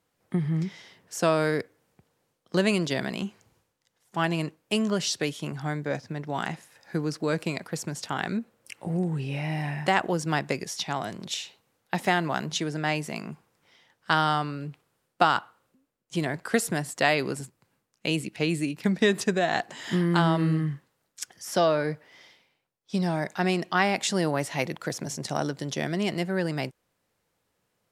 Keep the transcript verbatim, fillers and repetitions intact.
Mm-hmm. So living in Germany, finding an English-speaking home birth midwife who was working at Christmas time. Oh, yeah. That was my biggest challenge. I found one. She was amazing. Um, but, you know, Christmas Day was easy peasy compared to that. Mm. Um, so, you know, I mean, I actually always hated Christmas until I lived in Germany. It never really made